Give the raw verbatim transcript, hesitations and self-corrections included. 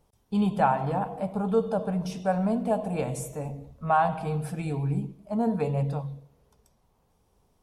In Italia è prodotta principalmente a Trieste, ma anche in Friuli e nel Veneto.